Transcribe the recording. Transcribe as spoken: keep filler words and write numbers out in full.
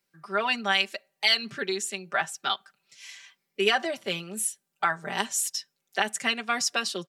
growing life and producing breast milk. The other things are rest. That's kind of our specialty.